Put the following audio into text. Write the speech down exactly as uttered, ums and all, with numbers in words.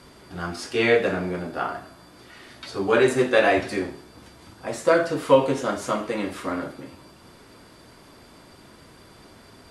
and I'm scared that I'm going to die. So what is it that I do? I start to focus on something in front of me.